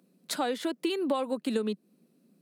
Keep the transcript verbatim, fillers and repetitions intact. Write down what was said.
ছয়শো তিন বর্গ কিলোমিটার।